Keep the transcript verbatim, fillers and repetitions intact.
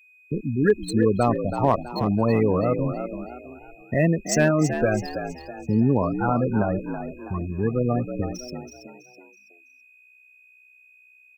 It grips you about the heart some way or other, and it sounds best when you are out at night on a river like this.